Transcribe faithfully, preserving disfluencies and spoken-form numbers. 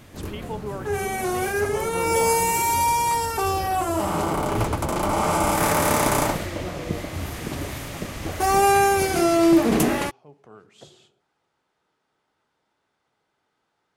It's people who are easy to overlook. Hopers.